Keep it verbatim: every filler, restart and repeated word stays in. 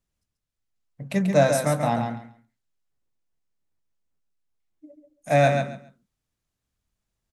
أكيد سمعت عنه. آه